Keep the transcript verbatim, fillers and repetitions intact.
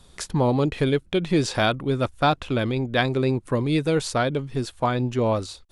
Next moment he lifted his head with a fat lemming dangling from either side of his fine jaws.